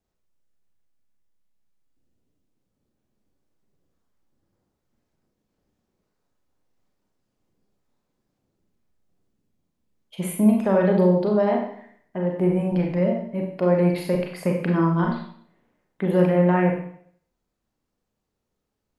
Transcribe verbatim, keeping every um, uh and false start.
Kesinlikle öyle doldu ve evet dediğin gibi hep böyle yüksek yüksek binalar, güzel evler.